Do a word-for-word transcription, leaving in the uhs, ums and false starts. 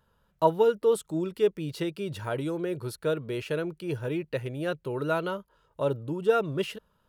अव्वल तो स्कूल के पीछे की झाड़ियों में घुसकर बेशरम की हरी टहनियाँ तोड़ लाना, और दूजा मिश्र